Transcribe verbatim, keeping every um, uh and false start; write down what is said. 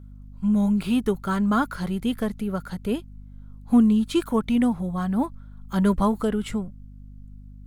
મોંઘી દુકાનમાં ખરીદી કરતી વખતે હું નીચી કોટીનો હોવાનો અનુભવ કરું છું.